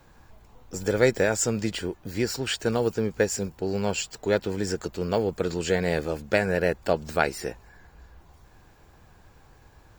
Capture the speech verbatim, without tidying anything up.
Здравейте, аз съм Дичо. Вие слушате новата ми песен "Полунощ", която влиза като ново предложение в БНР Топ двайсет.